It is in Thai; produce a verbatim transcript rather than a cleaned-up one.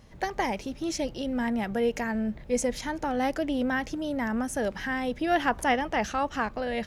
ตั้งแต่ที่พี่เช็คอินมาเนี่ยบริการรีเซพชันตอนแรกก็ดีมากที่มีน้ำมาเสิร์ฟให้พี่ประทับใจตั้งแต่เข้าพักเลย